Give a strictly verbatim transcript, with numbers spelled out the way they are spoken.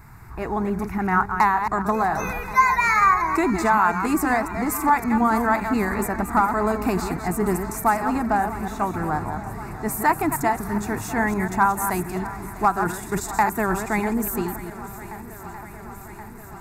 It will need to come out at or below. Good job. These are at, this right one right here is at the proper location, as it is slightly above the shoulder level. The second step is ensuring your child's safety while they're, as they're restrained in the seat.